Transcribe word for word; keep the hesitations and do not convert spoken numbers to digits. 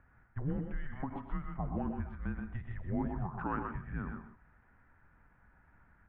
It won't do you much good for one his men get you while you are trying to get him.